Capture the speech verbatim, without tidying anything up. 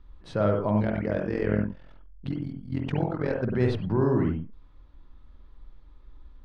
So I'm going to go there. And you, you talk about the best brewery.